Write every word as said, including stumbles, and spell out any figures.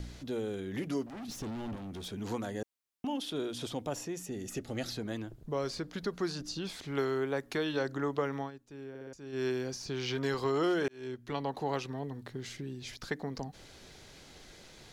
de Ludobus, c'est le nom donc, de ce nouveau magasin. Comment se, se sont passées ces, ces premières semaines ? Bah, c'est plutôt positif. Le, l'accueil a globalement été assez, assez généreux et plein d'encouragement, donc je suis, je suis très content.